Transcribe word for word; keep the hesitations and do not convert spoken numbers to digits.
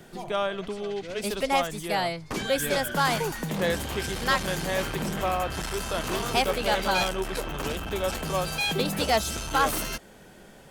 geil und du brichst dir das Bein. Ich bin heftig geil. Du brichst dir das Bein. Jetzt krieg ich noch einen heftigen Part. Du bist ein richtiger Part. Du bist ein richtiger Spaß. Richtiger Spaß.